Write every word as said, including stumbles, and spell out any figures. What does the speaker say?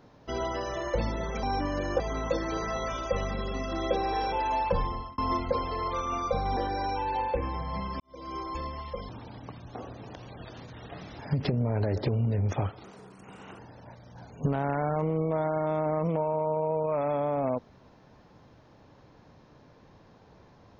Kính mời đại chúng niệm Phật. Nam mô